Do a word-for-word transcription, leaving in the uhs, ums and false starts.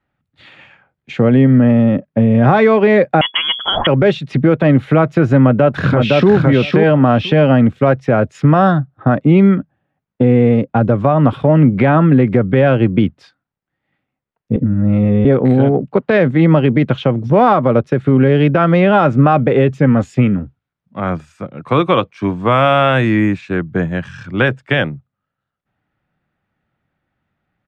שואלים, היי אורי, הרבה שציפיות האינפלציה זה מדד חשוב יותר מאשר האינפלציה עצמה, האם הדבר נכון גם לגבי הריבית? הוא כותב, אם הריבית עכשיו גבוהה, אבל הצפי הוא לירידה מהירה, אז מה בעצם עשינו? אז קודם כל התשובה היא שבהחלט כן.